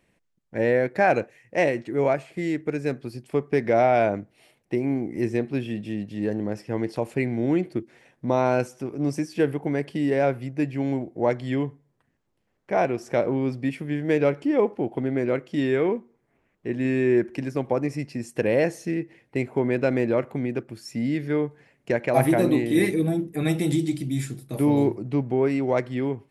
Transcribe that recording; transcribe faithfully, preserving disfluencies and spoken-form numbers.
É, cara, é, tipo, eu acho que, por exemplo, se tu for pegar, tem exemplos de, de, de animais que realmente sofrem muito, mas tu- não sei se tu já viu como é que é a vida de um Wagyu. Cara, os, ca- os bichos vivem melhor que eu, pô, comem melhor que eu, ele, porque eles não podem sentir estresse, tem que comer da melhor comida possível, que é A aquela vida do quê? carne Eu não, eu não entendi de que bicho tu tá do, falando. do boi Wagyu.